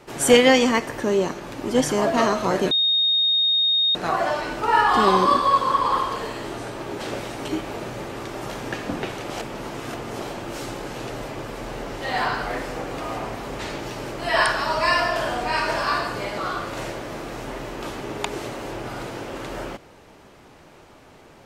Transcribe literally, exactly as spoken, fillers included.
写着也还可以啊，我觉得写的拍还好一点。对。对啊。对啊，我刚刚我刚刚是阿杰嘛。